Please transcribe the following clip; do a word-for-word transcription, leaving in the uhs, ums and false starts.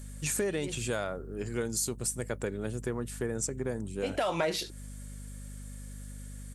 diferente e... já. Rio Grande do Sul para Santa Catarina já tem uma diferença grande já. Então, mas